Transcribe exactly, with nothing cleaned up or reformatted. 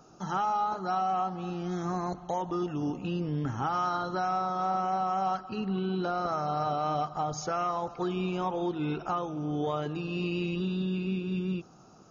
هذا من قبل إن هذا إلا أساطير الأولين